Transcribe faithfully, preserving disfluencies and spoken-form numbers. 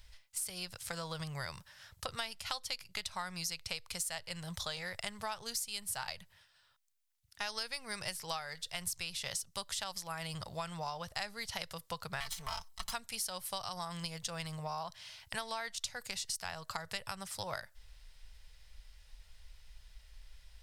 save for the living room, put my Celtic guitar music tape cassette in the player, and brought Lucy inside. Our living room is large and spacious, bookshelves lining one wall with every type of book imaginable, a comfy sofa along the adjoining wall, and a large Turkish-style carpet on the floor.